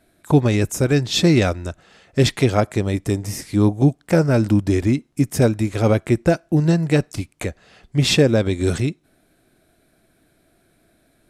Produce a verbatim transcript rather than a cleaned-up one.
komaiatzaren seian. Eskerrak emaiten dizkiogu Kanaldu deri itzaldi grabaketa unen gatik. Michel Abegori,